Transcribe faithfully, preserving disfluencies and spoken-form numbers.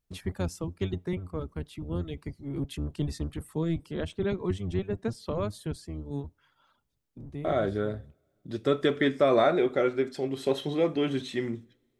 identificação que ele tem com a, com a T um, né, que, o time que ele sempre foi, que acho que ele, hoje em dia ele é até sócio, assim, o Ah, deles. já. De tanto tempo que ele tá lá, né? O cara deve ser um dos sócios fundadores do time.